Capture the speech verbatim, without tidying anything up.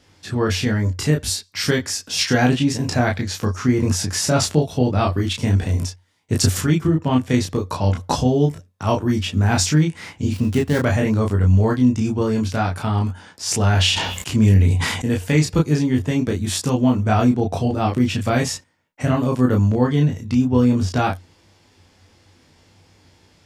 who are sharing tips, tricks, strategies, and tactics for creating successful cold outreach campaigns. It's a free group on Facebook called Cold Outreach Mastery, and you can get there by heading over to morgandwilliams.com slash community. And if Facebook isn't your thing, but you still want valuable cold outreach advice, head on over to morgandwilliams dot com.